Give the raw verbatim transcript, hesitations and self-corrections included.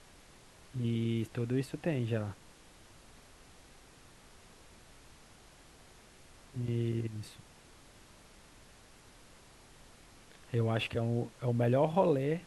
E tudo isso tem já. Isso. Eu acho que é o, é o melhor rolê